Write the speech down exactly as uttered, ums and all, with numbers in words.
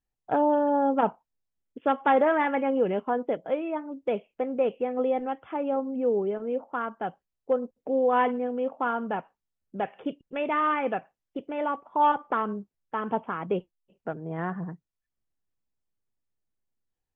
เออแบบสไปเดอร์แมนมันยังอยู่ในคอนเซปต์เอ้ยยังเด็กเป็นเด็กยังเรียนมัธยมอยู่ยังมีความแบบกวนๆยังมีความแบบแบบคิดไม่ได้แบบคิดไม่รอบคอบตามตามภาษาเด็กแบบเนี้ยค่ะ